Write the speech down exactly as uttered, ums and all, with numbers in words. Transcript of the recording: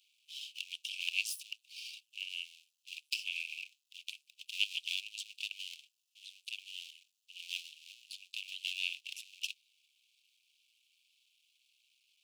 investigar esto, eh, porque, porque como te dije ya, no es un tema, no es un tema nuevo, es un tema ya de, de hace mucho.